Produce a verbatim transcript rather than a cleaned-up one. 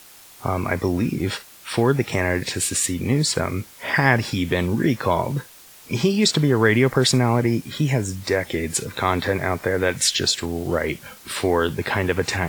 um, I believe, for the candidate to succeed Newsom had he been recalled. He used to be a radio personality. He has decades of content out there that's just ripe for the kind of attack